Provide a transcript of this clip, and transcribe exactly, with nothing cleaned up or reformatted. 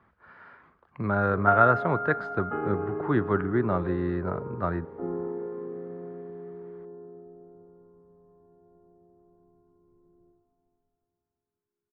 Ma, ma relation au texte a a beaucoup évolué dans les, dans, dans les